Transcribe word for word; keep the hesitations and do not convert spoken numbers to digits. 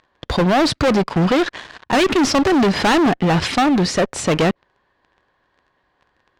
Provence pour découvrir avec une centaine de fans la fin de cette saga.